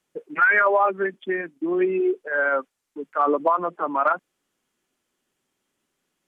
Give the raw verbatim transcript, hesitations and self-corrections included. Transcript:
نه یوازې چې دوی طالبانو ته مرسته